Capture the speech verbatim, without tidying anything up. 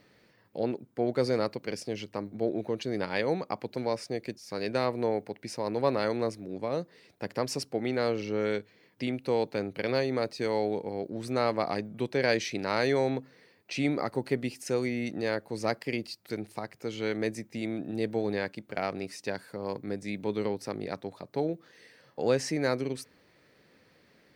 On poukazuje na to presne, že tam bol ukončený nájom a potom vlastne, keď sa nedávno podpísala nová nájomná zmluva, tak tam sa spomína, že týmto ten prenajímateľ uznáva aj doterajší nájom, čím ako keby chceli nejako zakryť ten fakt, že medzi tým nebol nejaký právny vzťah medzi Bodorovcami a tou chatou. Lesy na druhú